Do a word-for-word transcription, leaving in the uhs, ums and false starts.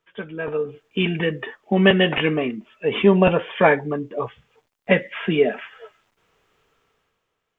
Tested levels yielded hominid remains, a humorous fragment of H C f.